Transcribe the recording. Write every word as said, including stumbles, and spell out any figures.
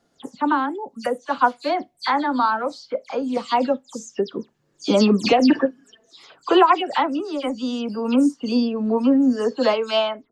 سامعة عنه بس حرفيا أنا معرفش أي حاجة في قصته، يعني بجد كل حاجة بقى مين يزيد ومين سليم ومين سليمان